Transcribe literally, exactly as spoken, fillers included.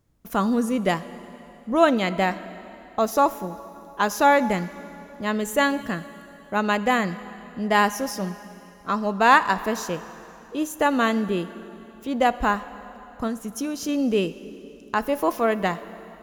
Fahuzida, Bronyada, Osofo, Asɔredan, Nyamesanka, Ramadan, Ndasusom, Ahoba Afɛhyɛ, Easter Monday, Fidapa, Constitution Day, Afe Foforɔ da,